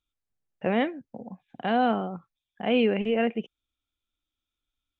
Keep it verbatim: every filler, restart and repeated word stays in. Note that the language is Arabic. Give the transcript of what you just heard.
تمام. اه. ايوه هي قالت لي